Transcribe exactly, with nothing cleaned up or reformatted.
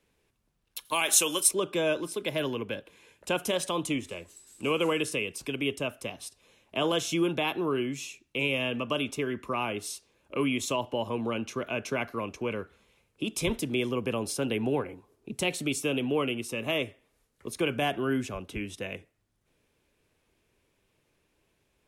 All right, so let's look uh, let's look ahead a little bit. Tough test on Tuesday. No other way to say it. It's going to be a tough test. L S U in Baton Rouge, and my buddy Terry Price, O U softball home run tra- uh, tracker on Twitter, he tempted me a little bit on Sunday morning. He texted me Sunday morning. He said, hey, let's go to Baton Rouge on Tuesday.